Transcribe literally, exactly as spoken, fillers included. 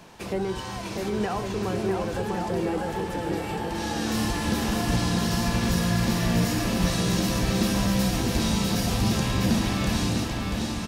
Kenn ich. Kenn mir auch schon mal so, dass man da leider